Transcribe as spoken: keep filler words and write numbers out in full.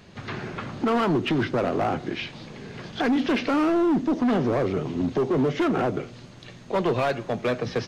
Não há motivos para alarmes. A Anitta está um pouco nervosa, um pouco emocionada. Quando o rádio completa sessenta